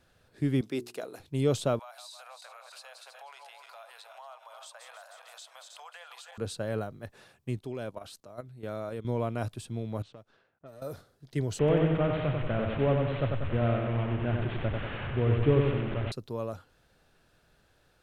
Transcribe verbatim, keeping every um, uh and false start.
hyvin pitkälle, niin jossain vaiheessa se se, se politiikka ja se maailma, jossa elämme, jossa me todellisuudessa elämme, niin tulee vastaan. Ja, ja me ollaan nähty se muun muassa äh, Timo Soinin kanssa täällä Suomessa, ja me ollaan nähty sitä Boris Johnsonin kanssa tuolla